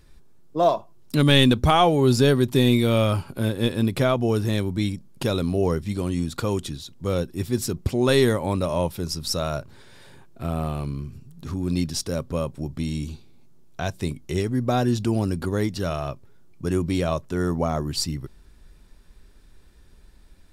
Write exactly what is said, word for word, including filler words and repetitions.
Law. I mean, the power is everything uh, in the Cowboys' hand would be Kellen Moore if you're going to use coaches. But if it's a player on the offensive side um, who would need to step up would be, I think everybody's doing a great job, but it will be our third wide receiver.